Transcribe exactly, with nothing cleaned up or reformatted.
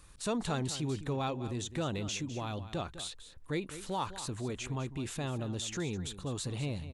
Sometimes he would go out with his gun and shoot wild ducks, great flocks of which might be found on the streams close at hand.